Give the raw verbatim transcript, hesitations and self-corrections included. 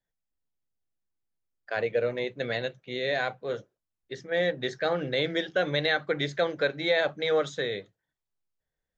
कारीगरों ने इतने मेहनत की है, आपको इसमें डिस्काउंट नहीं मिलता, मैंने आपको डिस्काउंट कर दिया है अपनी ओर से।